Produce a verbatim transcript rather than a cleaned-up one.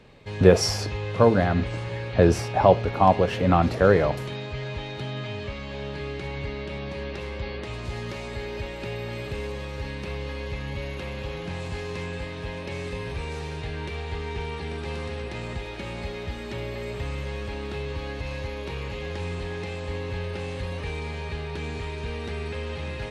this program has helped accomplish in Ontario.